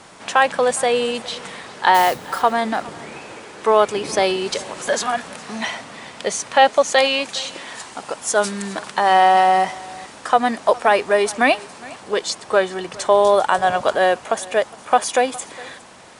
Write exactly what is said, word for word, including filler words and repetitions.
Tricolour sage, uh, common broadleaf sage, what's this one? This purple sage. I've got some uh, common upright rosemary, which grows really tall, and then I've got the prostrate, prostrate